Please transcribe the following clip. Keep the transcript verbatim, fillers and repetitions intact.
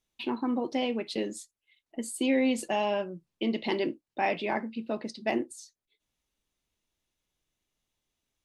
Humboldt Day, which is a series of independent biogeography-focused events